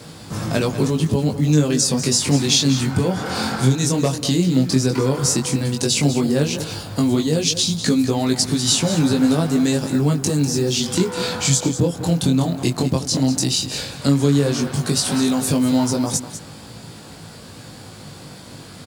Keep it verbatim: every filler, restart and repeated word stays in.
Alors aujourd'hui, pendant une heure, il sera question des chaînes du port. Venez embarquer, montez à bord, c'est une invitation au voyage. Un voyage qui, comme dans l'exposition, nous amènera des mers lointaines et agitées jusqu'au port contenant et compartimenté. Un voyage pour questionner l'enfermement à Marseille.